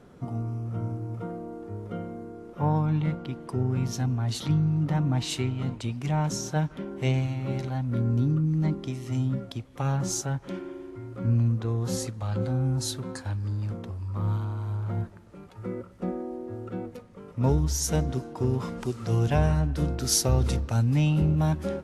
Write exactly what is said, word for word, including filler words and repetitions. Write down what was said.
Olha que coisa mais linda, mais cheia de graça, ela, menina que vem, que passa, num doce balanço, caminho do mar. Moça do corpo dourado do sol de Ipanema,